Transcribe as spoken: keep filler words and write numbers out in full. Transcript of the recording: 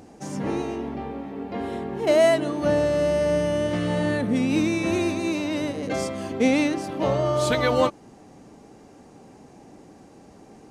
Sing it one